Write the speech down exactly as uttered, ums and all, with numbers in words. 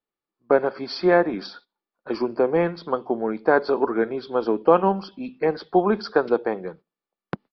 Beneficiaris: ajuntaments, mancomunitats, organismes autònoms i ens públics que en depenguen.